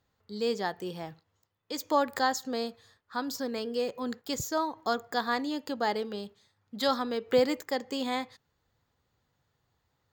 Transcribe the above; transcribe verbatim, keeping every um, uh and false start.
ले जाती है। इस पॉडकास्ट में हम सुनेंगे उन किस्सों और कहानियों के बारे में जो हमें प्रेरित करती हैं